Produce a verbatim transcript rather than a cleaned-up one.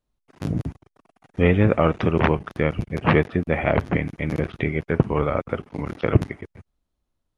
Various arthropterygian species have been investigated for other commercial applications.